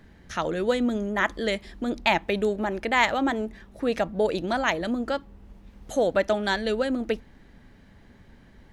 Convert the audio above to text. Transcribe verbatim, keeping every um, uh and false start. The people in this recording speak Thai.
เขาเลยเว้ยมึงนัดเลยมึงแอบไปดูมันก็ได้ว่ามันคุยกับโบอีกเมื่อไหร่แล้วมึงก็โผล่ไปตรงนั้นเลยเว้ยมึงไป